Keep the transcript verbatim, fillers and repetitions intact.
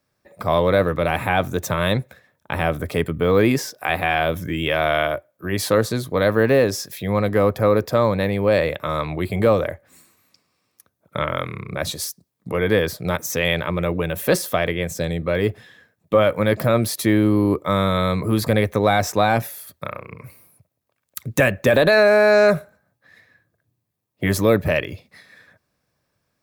call it whatever, but I have the time, I have the capabilities, I have the uh, resources, whatever it is. If you want to go toe to toe in any way, um, we can go there. Um, that's just what it is. I'm not saying I'm going to win a fist fight against anybody, but when it comes to um, who's going to get the last laugh, um, da da da da. Here's Lord Petty.